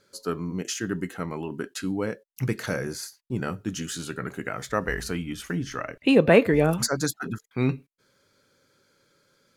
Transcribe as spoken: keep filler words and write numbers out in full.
the mixture to become a little bit too wet because, you know, the juices are going to cook out of strawberries. So you use freeze dried. He a baker, y'all. So I just put the, hmm?